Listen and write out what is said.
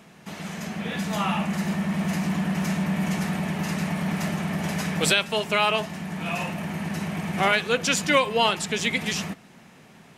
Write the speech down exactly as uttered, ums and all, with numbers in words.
It is loud. Was that full throttle? No. All right, let's just do it once, because you get you.